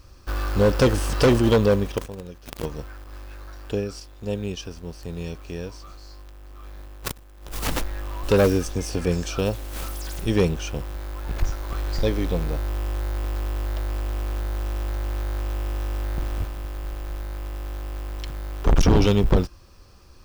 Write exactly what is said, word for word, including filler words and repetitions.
No tak, tak wygląda mikrofon elektrykowy. To jest najmniejsze wzmocnienie jakie jest. Teraz jest nieco większe i większe. Tak wygląda. Po przełożeniu palca